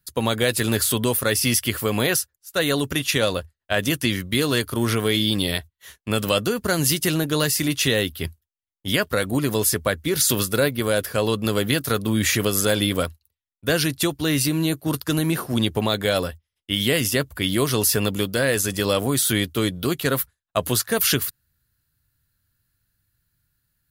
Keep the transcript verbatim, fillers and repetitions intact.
вспомогательных судов российских ВМС стоял у причала, одетый в белое кружево инея. Над водой пронзительно голосили чайки. Я прогуливался по пирсу, вздрагивая от холодного ветра, дующего с залива. Даже теплая зимняя куртка на меху не помогала, и я зябко ежился, наблюдая за деловой суетой докеров, опускавших в